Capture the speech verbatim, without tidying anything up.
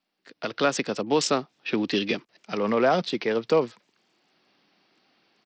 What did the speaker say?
על קלאסיקת הבוסה שהוא תרגם. אלונו לארצ'יק, ערב טוב.